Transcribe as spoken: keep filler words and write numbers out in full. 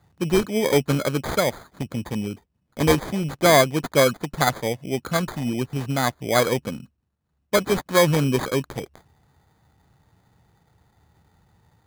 The gate will open of itself," he continued, "and a huge dog which guards the castle will come to you with his mouth wide open. But just throw him this oat cake."